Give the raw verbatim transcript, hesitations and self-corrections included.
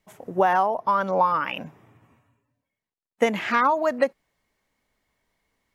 well online, then how would the